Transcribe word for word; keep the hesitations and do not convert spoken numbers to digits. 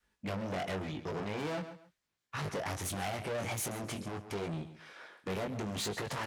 جامدة قوي أغنية، هت... هتسمعيها كده تحس إن أنت في مود تاني، بجد موسيقتها